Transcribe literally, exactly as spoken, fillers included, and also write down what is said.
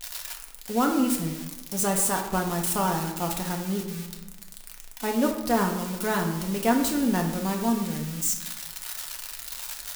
One evening, as I sat by my fire after having eaten, I looked down on the ground and began to remember my wanderings.